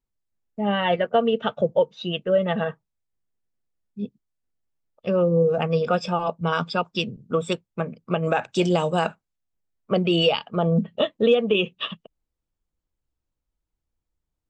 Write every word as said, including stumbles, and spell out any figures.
ใช่แล้วก็มีผักขมอบชีสด้วยนะคะเอออันนี้ก็ชอบมากชอบกินรู้สึกมันมันแบบกินแล้วแบบมันดีอ่ะมันเลี่ยนดี